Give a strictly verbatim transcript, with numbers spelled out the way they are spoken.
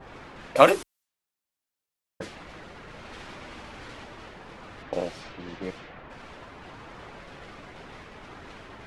あれ？あ、すげえ。